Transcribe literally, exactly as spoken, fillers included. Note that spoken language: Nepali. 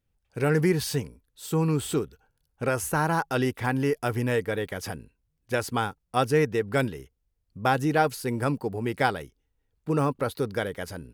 रणवीर सिंह, सोनू सुद र सारा अली खानले अभिनय गरेका छन्, जसमा अजय देवगनले बाजीराव सिङ्घमको भूमिकालाई पुनः प्रस्तुत गरेका छन्।